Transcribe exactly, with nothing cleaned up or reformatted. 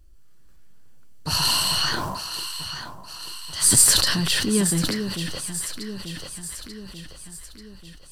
Oh, das ist total schwierig.